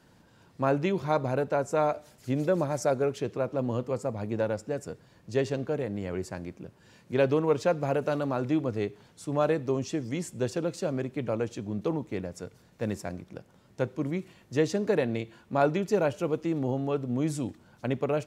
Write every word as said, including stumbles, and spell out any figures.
मालदीव हा भारताचा हिंद महासागर क्षेत्रातला महत्त्वाचा भागीदार असल्याचं जयशंकर यांनी यावेळी सांगितलं। गेल्या दोन वर्षात भारतानं मालदीवमध्ये सुमारे दोनशे वीस दशलक्ष अमेरिकी डॉलर्सची गुंतवणूक केल्याचं त्यांनी सांगितलं। तत्पूर्वी जयशंकर यांनी मालदीवचे राष्ट्रपती मोहम्मद मुइझू आणि परराष्ट्र